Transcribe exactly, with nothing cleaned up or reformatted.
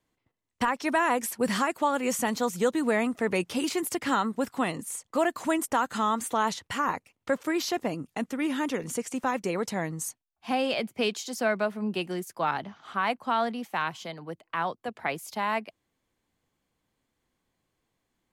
Pack your bags with high-quality essentials you'll be wearing for vacations to come with Quince. Go to quince.com slash pack for free shipping and three sixty-five day returns. Hey, it's Paige DeSorbo from Giggly Squad. High-quality fashion without the price tag.